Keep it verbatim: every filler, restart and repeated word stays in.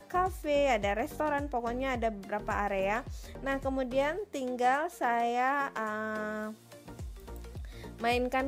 cafe, ada restoran, pokoknya ada beberapa area. Nah kemudian tinggal saya uh, mainkan